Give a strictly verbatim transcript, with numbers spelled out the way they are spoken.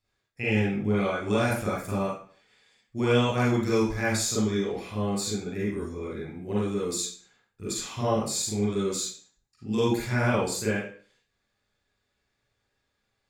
And when I left, I thought, well, I would go past some of the old haunts in the neighborhood, and one of those those haunts, one of those locales that